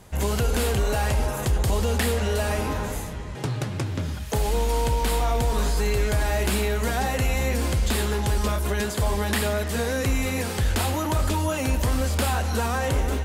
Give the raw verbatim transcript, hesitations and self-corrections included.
For the good life, for the good life. Oh, I wanna stay right here, right here, chilling with my friends for another year. I would walk away from the spotlight.